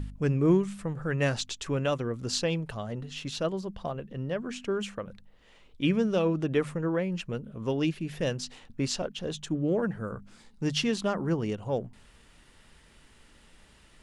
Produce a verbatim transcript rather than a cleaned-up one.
When moved from her nest to another of the same kind, she settles upon it and never stirs from it, even though the different arrangement of the leafy fence be such as to warn her that she is not really at home.